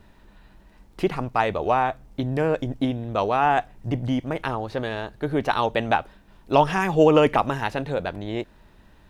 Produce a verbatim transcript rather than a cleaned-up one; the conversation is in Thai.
ที่ทำไปแบบว่าอินเนอร์อินอินแบบว่าดิบๆไม่เอาใช่ไหมก็คือจะเอาเป็นแบบร้องไห้โฮเลยกลับมาหาฉันเถอะแบบนี้